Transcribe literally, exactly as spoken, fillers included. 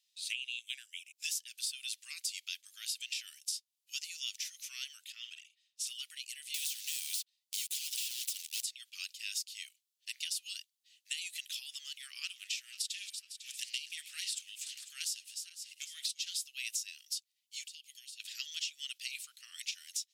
Zany winter meeting. This episode is brought to you by Progressive Insurance. Whether you love true crime or comedy, celebrity interviews or news, you call the shots on what's in your podcast queue. And guess what? Now you can call them on your auto insurance too with the Name Your Price tool from Progressive. It works just the way it sounds. You tell Progressive how much you want to pay for car insurance,